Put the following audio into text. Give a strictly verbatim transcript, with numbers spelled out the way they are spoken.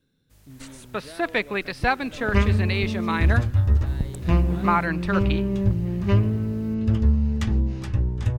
specifically to seven churches in Asia Minor, modern Turkey.